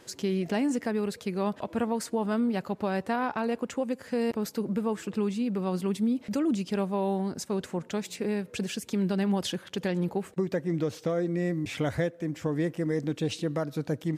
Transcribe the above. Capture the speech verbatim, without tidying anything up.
Dla języka białoruskiego operował słowem jako poeta, ale jako człowiek po prostu bywał wśród ludzi, bywał z ludźmi. Do ludzi kierował swoją twórczość, przede wszystkim do najmłodszych czytelników. Był takim dostojnym, szlachetnym człowiekiem, a jednocześnie bardzo takim